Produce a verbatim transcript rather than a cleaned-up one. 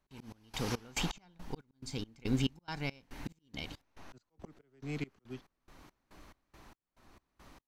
pe monitorul oficial, urmând să intre în vigoare vineri. În scopul prevenirii producerii